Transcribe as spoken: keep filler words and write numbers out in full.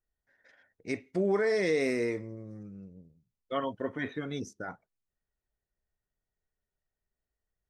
Eppure, mh, sono un professionista.